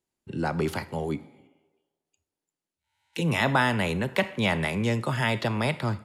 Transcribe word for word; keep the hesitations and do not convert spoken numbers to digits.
là bị phạt nguội. Cái ngã ba này nó cách nhà nạn nhân có hai trăm mét thôi.